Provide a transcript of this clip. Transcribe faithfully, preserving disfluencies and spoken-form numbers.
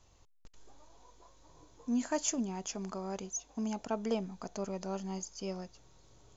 не хочу ни о чем говорить у меня проблема которую я должна сделать